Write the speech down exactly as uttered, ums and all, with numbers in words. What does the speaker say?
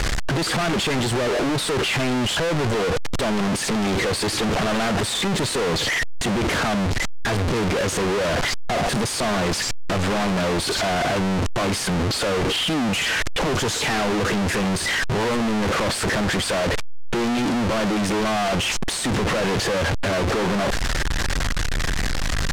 This climate change as well also changed herbivore dominance in the ecosystem and allowed the scutosaurs to become as big as they were, up to the size of rhinos uh, and bison. So huge tortoise cow looking things roaming across the countryside, being eaten by these large super predator uh, gorgonoptera.